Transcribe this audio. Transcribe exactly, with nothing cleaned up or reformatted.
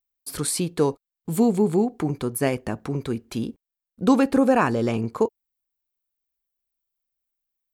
nostro sito w w w punto z punto i t, dove troverà l'elenco